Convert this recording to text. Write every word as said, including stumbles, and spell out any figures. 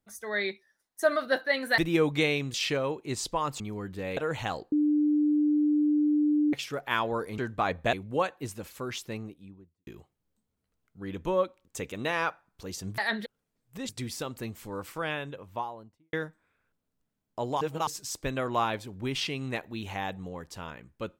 story. Some of the things that Video Games Show is sponsoring your day. BetterHelp. Extra hour injured by Bet. What is the first thing that you would do? Read a book, take a nap, play some. I'm just- this do something for a friend, volunteer. A lot of us spend our lives wishing that we had more time, but